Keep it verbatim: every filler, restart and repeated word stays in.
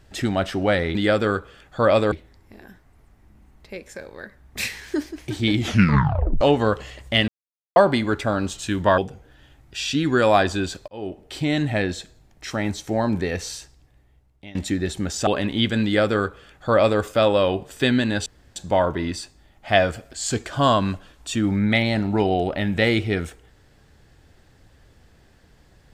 too much away. The other, her other... Yeah. Takes over. he over, and Barbie returns to Barbie. She realizes, oh, Ken has transformed this into this messiah, and even the other, her other fellow feminist Barbies have succumbed to man rule, and they have